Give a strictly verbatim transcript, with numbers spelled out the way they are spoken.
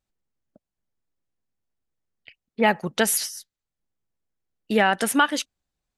Ja, gut, das, ja, das mache ich